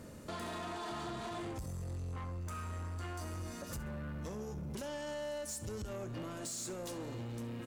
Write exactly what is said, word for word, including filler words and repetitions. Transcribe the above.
Oh, bless the Lord, my soul,